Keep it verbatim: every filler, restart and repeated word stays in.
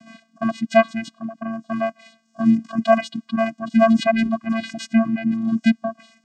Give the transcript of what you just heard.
con los fichajes, con la producción, con, con toda la estructura, pues no han sabido que no hay gestión de ningún tipo.